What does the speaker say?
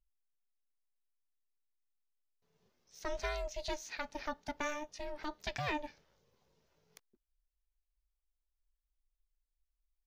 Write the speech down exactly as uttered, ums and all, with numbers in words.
Sometimes you just have to help the bad to help the good.